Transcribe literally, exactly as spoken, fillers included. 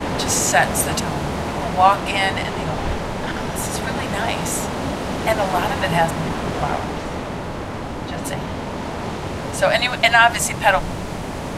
It just sets the tone. You'll walk in and they go, oh, this is really nice. And a lot of it has flowers. Just saying. So anyway, and obviously petal